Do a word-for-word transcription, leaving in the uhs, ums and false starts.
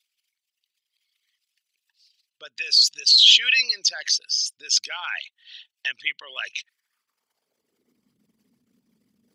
But this this shooting in Texas, this guy, and people are like,